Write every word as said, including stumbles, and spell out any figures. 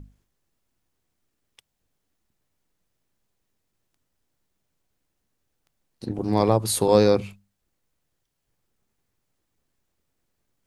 والملعب الصغير.